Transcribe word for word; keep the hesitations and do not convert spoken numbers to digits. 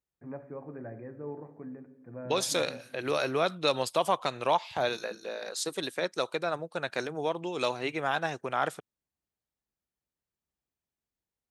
نفسي واخد الاجازه ونروح كلنا، تبقى بص، رحله. الو- الواد مصطفى كان راح ال- ال- الصيف اللي فات. لو كده انا ممكن اكلمه برضه، لو هيجي معانا هيكون عارف